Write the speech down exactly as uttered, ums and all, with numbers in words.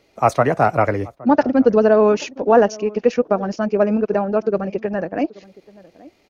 استرالیا ته راغلی. ما تقریبا په دوه زره شپږ کې کرکټ شروع په افغانستان کې، ولې موږ په دوامدار توګه باندې کرکټ نه دا کړی.